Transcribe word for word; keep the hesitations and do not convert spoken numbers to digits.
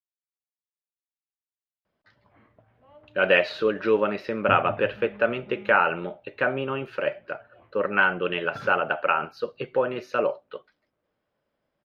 Adesso il giovane sembrava perfettamente calmo e camminò in fretta, tornando nella sala da pranzo e poi nel salotto.